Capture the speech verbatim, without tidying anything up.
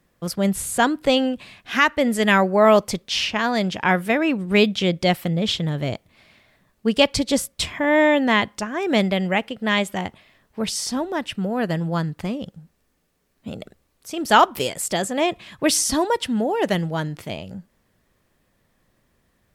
When something happens in our world to challenge our very rigid definition of it, we get to just turn that diamond and recognize that we're so much more than one thing. I mean, it seems obvious, doesn't it? We're so much more than one thing.